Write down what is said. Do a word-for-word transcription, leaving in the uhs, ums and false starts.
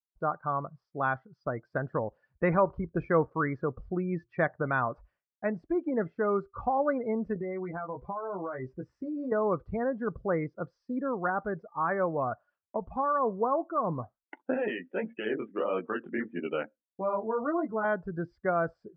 dot com slash psych central. They help keep the show free, so please check them out. And speaking of shows, calling in today, we have Opara Rice, the C E O of Tanager Place of Cedar Rapids, Iowa. Opara, welcome. Hey, thanks, Gabe. It's uh, great to be with you today. Well, we're really glad to discuss